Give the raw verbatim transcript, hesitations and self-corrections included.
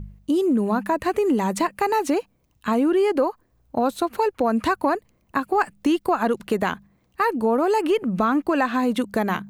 ᱤᱧ ᱱᱚᱶᱟ ᱠᱟᱛᱷᱟ ᱛᱮᱧ ᱞᱟᱡᱟᱜ ᱠᱟᱱᱟ ᱡᱮ ᱟᱹᱭᱩᱨᱤᱭᱟᱹ ᱫᱚ ᱚᱥᱚᱯᱷᱚᱞ ᱯᱚᱱᱛᱷᱟ ᱠᱷᱚᱱ ᱟᱠᱚᱣᱟᱜ ᱛᱤ ᱠᱚ ᱟᱹᱨᱩᱵ ᱠᱮᱫᱟ ᱟᱨ ᱜᱚᱲᱚ ᱞᱟᱹᱜᱤᱫ ᱵᱟᱝ ᱠᱚ ᱞᱟᱦᱟ ᱦᱤᱡᱩᱜ ᱠᱟᱱᱟ ᱾